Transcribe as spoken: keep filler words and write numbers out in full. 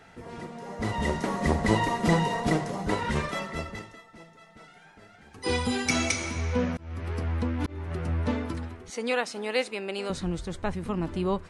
Señoras, señores, bienvenidos a nuestro espacio informativo